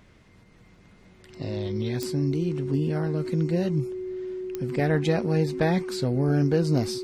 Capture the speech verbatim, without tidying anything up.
And yes, indeed, we are looking good. We've got our jetways back, so we're in business.